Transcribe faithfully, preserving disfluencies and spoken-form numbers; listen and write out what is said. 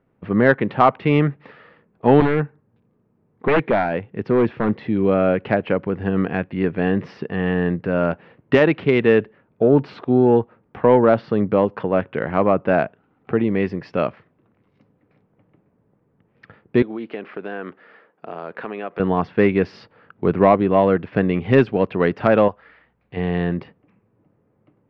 of American Top Team, owner, great guy. It's always fun to uh, catch up with him at the events, and uh, dedicated old school pro wrestling belt collector. How about that? Pretty amazing stuff. Big weekend for them uh, coming up in Las Vegas with Robbie Lawler defending his welterweight title, and